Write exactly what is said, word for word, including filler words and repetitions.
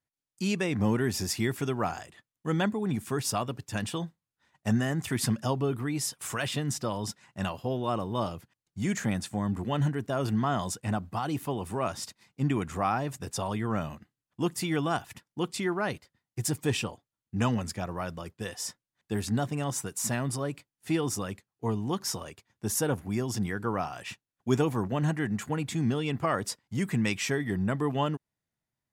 eBay Motors is here for the ride. Remember when you first saw the potential? And then through some elbow grease, fresh installs, and a whole lot of love, you transformed one hundred thousand miles and a body full of rust into a drive that's all your own. Look to your left. Look to your right. It's official. No one's got a ride like this. There's nothing else that sounds like, feels like, or looks like the set of wheels in your garage. With over one hundred twenty-two million parts, you can make sure your number one